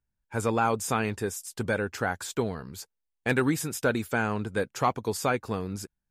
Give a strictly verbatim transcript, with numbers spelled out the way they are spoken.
has allowed scientists to better track storms, and a recent study found that tropical cyclones